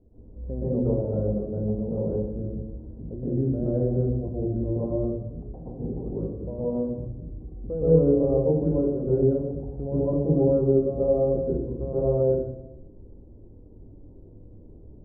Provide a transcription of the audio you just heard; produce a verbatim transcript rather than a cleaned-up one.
Painting don't have a name, no issue. I use magnets, will be fine. It works fine. So anyway, I uh, hope you like the video. If you want to see more of this stuff, hit subscribe.